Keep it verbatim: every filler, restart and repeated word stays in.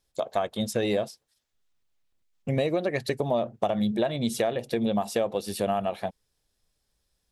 ca- cada quince días. Y me di cuenta que estoy como, para mi plan inicial, estoy demasiado posicionado en Argentina.